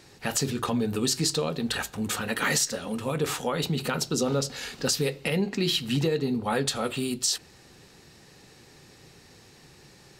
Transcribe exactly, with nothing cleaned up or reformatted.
Herzlich willkommen im The Whisky Store, dem Treffpunkt feiner Geister. Und heute freue ich mich ganz besonders, dass wir endlich wieder den Wild Turkey